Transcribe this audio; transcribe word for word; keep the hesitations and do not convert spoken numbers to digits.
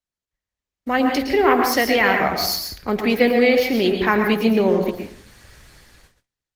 Mae'n dipyn o amser i aros, ond bydd e'n well i mi pan fydd i nôl fi.